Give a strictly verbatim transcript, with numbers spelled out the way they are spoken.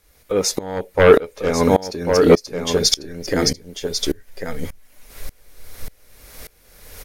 A small part of town extends east in Chester County.